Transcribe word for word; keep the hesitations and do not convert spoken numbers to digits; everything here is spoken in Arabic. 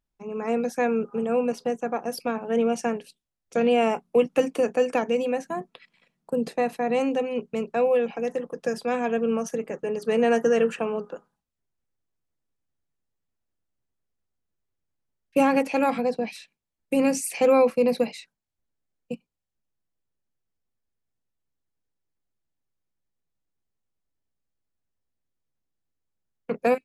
يعني معايا مثلا من أول ما سمعت بقى أسمع أغاني مثلا في تانية قول تالتة تالتة إعدادي مثلا. كنت فا- فعليا ده من, من أول الحاجات اللي كنت أسمعها. الراب المصري كانت بالنسبة لي أنا كده روشة موت بقى. في حاجات حلوة وحاجات وحشة. في ناس حلوة وفي ناس وحشة.